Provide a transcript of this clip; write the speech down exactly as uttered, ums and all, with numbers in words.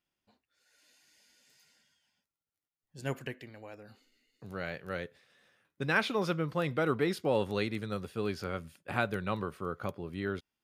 There's no predicting the weather. Right, right. The Nationals have been playing better baseball of late, even though the Phillies have had their number for a couple of years.